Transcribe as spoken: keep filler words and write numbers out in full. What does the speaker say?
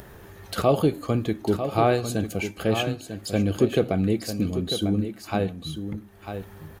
Traurig konnte Gopal sein Versprechen, seine Rückkehr beim nächsten Monsun, halten.